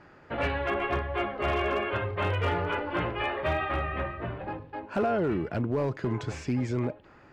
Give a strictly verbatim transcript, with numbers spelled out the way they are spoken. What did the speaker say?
Hello and welcome to season